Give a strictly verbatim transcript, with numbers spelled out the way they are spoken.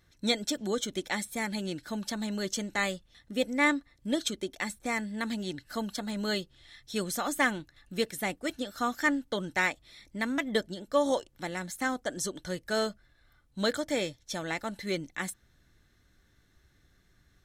Nhận chiếc búa Chủ tịch a sê an hai nghìn không trăm hai mươi trên tay, Việt Nam, nước Chủ tịch a sê an năm hai nghìn không trăm hai mươi, hiểu rõ rằng việc giải quyết những khó khăn tồn tại, nắm bắt được những cơ hội và làm sao tận dụng thời cơ mới có thể chèo lái con thuyền a sê an.